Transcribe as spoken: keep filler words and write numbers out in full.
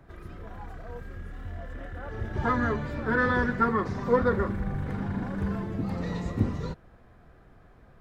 Tamam, Erol abi tamam. Orada kal.